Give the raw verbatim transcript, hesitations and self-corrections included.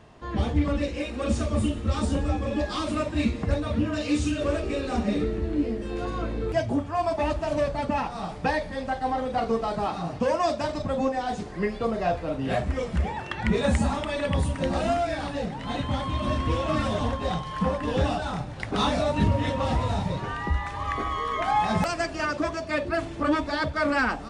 पाठीमध्ये एक वर्षापासून त्रास होता, परंतु आज रात्रि त्यांना पूर्ण यीशु ने बरं केलेला है। ये घुटनों में बहुत दर्द होता था, बैक पेन था, कमर में दर्द होता था, दोनों दर्द प्रभु ने आज मिनटों में गायब कर दिया। गेल्या सहा महिन्यापासून ते आणि पाठीमध्ये दोन होत्या, आज रात्रि प्रभु ने बरं केला है। ऐसा था कि आंखों के कैटरेक्ट प्रभु गायब कर रहा है।